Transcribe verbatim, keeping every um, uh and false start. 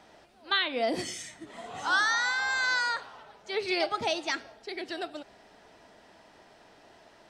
骂人。啊，就是这个不可以讲，这个真的不能。